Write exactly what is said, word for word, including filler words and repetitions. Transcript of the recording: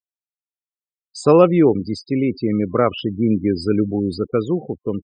Соловьем, десятилетиями бравший деньги за любую заказуху, в том